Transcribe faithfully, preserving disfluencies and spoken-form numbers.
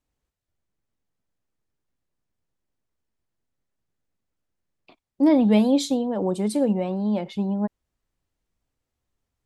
那原因是因为，我觉得这个原因也是因为。